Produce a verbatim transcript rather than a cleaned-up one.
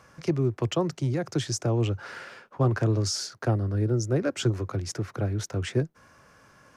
Jakie były początki? Jak to się stało, że Juan Carlos Cano, no jeden z najlepszych wokalistów w kraju, stał się